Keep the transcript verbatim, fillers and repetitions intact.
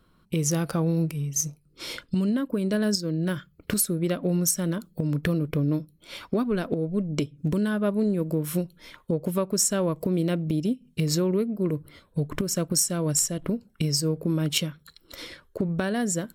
ez'akawungeezi. Mu nnaku endala zonna tusuubira omusana omutonotono, wabula obudde bunaaba bunnyogovu okuva ku ssaawa kkumi na bbiri ez'olweggulo okutuusa ku ssaawa ssatu ez'okumakya. Ku bbalaza